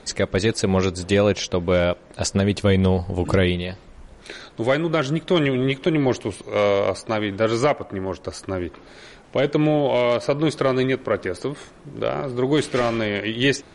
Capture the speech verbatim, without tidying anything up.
Оппозиция может сделать, чтобы остановить войну в Украине? Ну, войну даже никто не, никто не может остановить, даже Запад не может остановить. Поэтому, с одной стороны, нет протестов, да, с другой стороны, есть